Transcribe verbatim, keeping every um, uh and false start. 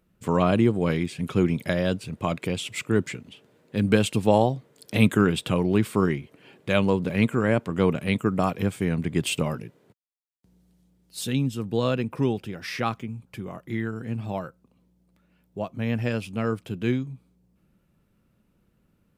a variety of ways, including ads and podcast subscriptions. And best of all, Anchor is totally free. Download the Anchor app or go to anchor dot f m to get started. Scenes of blood and cruelty are shocking to our ear and heart. What man has nerve to do?